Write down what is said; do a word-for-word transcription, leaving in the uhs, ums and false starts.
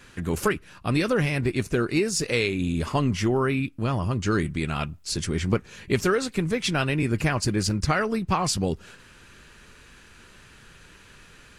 go free. On the other hand, if there is a hung jury, well, a hung jury would be an odd situation, but if there is a conviction on any of the counts, it is entirely possible